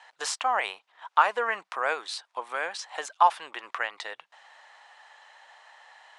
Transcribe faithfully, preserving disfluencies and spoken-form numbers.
The story, either in prose or verse, has often been printed.